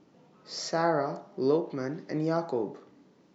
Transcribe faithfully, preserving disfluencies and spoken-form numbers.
Sarah Lokman and Yaakob